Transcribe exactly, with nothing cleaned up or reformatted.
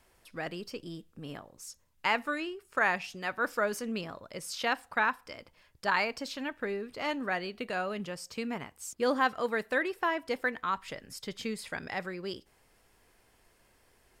ready-to-eat meals. Every fresh, never frozen meal is chef-crafted, dietitian approved, and ready to go in just two minutes. You'll have over thirty-five different options to choose from every week.